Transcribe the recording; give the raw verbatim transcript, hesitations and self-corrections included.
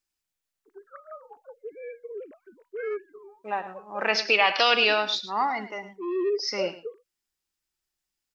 Claro, o respiratorios, ¿no? Ente- sí,